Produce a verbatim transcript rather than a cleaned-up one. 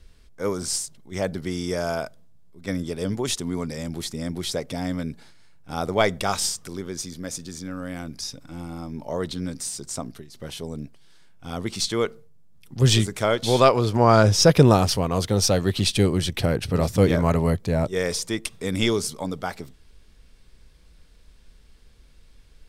it was we had to be uh, we're going to get ambushed, and we wanted to ambush the ambush that game. And uh, the way Gus delivers his messages in and around um, Origin, it's it's something pretty special. And uh, Ricky Stewart was, was the coach. Well, that was my second last one. I was going to say Ricky Stewart was your coach, but I thought yeah. you might have worked out. Yeah, Stick, and he was on the back of